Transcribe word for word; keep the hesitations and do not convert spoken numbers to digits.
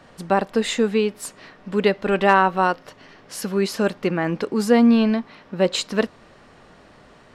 z Bartošovic bude prodávat svůj sortiment uzenin ve čtvrt